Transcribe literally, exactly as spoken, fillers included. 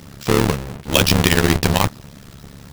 and legendary democracy.